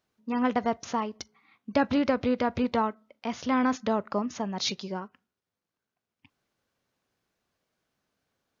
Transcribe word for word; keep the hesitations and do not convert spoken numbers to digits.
ഞങ്ങളുടെ website W W W dot S learners dot com സന്ദർശിക്കുക.